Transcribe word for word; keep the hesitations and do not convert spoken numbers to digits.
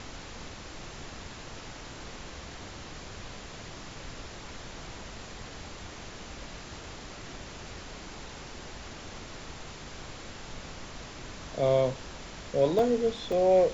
اه والله بص هو